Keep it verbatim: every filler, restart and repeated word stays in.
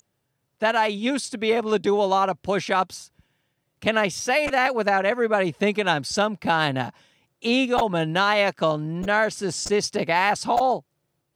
that I used to be able to do a lot of push-ups? Can I say that without everybody thinking I'm some kind of egomaniacal, narcissistic asshole?